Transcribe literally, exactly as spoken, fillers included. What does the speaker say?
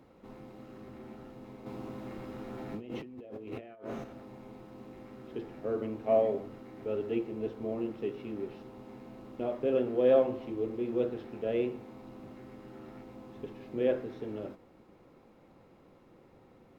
mentioned that we have Sister Herman called Brother Deacon this morning, said she was not feeling well and she wouldn't be with us today. Sister Smith is in the